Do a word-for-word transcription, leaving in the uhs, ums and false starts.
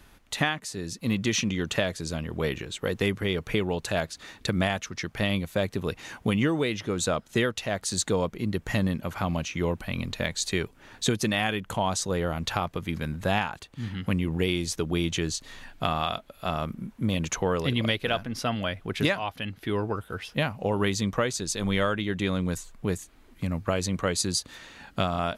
taxes in addition to your taxes on your wages, right? They pay a payroll tax to match what you're paying effectively. When your wage goes up, their taxes go up independent of how much you're paying in tax too. So it's an added cost layer on top of even that mm-hmm. when you raise the wages uh, um, mandatorily. And you like make it that. up in some way, which is yeah. often fewer workers. Yeah, or raising prices. And we already are dealing with, with you know, rising prices uh,